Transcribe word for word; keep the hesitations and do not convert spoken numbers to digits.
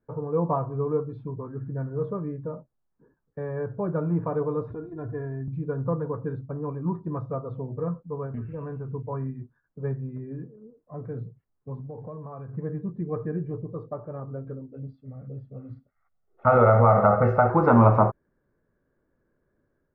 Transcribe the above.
Como Leopardi, dove lui ha vissuto gli ultimi anni della sua vita, e poi da lì fare quella stradina che gira intorno ai quartieri spagnoli, l'ultima strada sopra, dove Mm. praticamente tu poi vedi anche lo sbocco al mare, ti vedi tutti i quartieri giù, tutta Spacca Napoli, anche una bellissima, bellissima vista. Allora, guarda, questa cosa non la sapevo.